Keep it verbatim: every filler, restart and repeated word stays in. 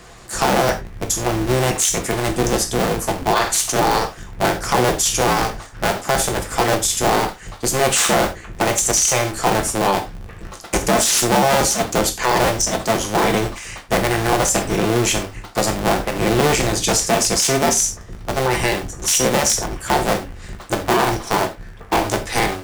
color, it's one unit. If you're going to do this, do it from black straw or colored straw or a person with colored straw. Just make sure that it's the same color flow. If there's flaws, if there's patterns, if there's writing, they're going to notice that the illusion doesn't work. And the illusion is just this. You see this? Look at my hand. You see this? I'm covered the bottom part of the pen